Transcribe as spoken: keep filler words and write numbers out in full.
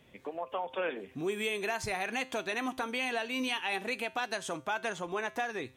¿Y cómo están ustedes? Muy bien, gracias. Ernesto, tenemos también en la línea a Enrique Patterson. Patterson, buenas tardes.